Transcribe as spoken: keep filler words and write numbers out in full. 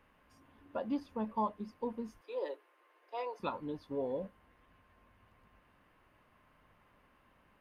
But this record is oversteered. Thanks, Loudness War.